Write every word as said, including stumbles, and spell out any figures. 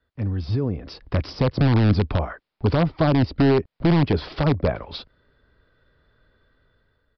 and resilience that sets Marines apart. With our fighting spirit, we don't just fight battles.